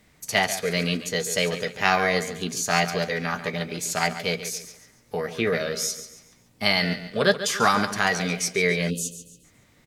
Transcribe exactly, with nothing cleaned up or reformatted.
test where they need to say what their power is, and he decides whether or not they're going to be sidekicks or heroes. And what a traumatizing experience